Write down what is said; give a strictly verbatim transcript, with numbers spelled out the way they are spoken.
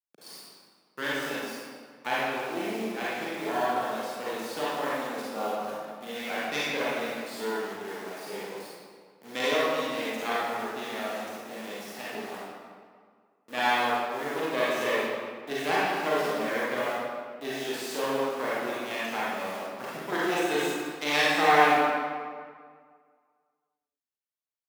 For instance, I believe, I could be wrong on this, but it's somewhere in the development, meaning I think that I'm getting surgery here in my tables. Male inmates outnumber female inmates ten to one. Now, we're going to look at and say, is that because America is just so incredibly anti-male? We're just this anti-